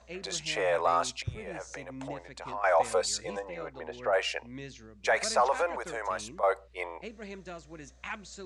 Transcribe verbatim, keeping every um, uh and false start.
as chair last year, have been appointed to high office in the new administration. Jake Sullivan, with whom I spoke in